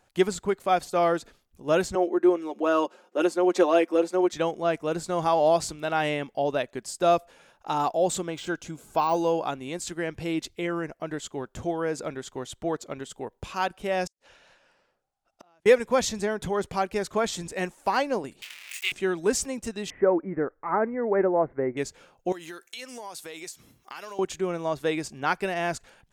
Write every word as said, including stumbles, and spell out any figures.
Give us a quick five stars. Let us know what we're doing well. Let us know what you like. Let us know what you don't like. Let us know how awesome that I am, all that good stuff. Uh, also, make sure to follow on the Instagram page, Aaron underscore Torres underscore sports underscore podcast. Uh, if you have any questions, Aaron Torres podcast questions. And finally, if you're listening to this show either on your way to Las Vegas or you're in Las Vegas, I don't know what you're doing in Las Vegas, not going to ask.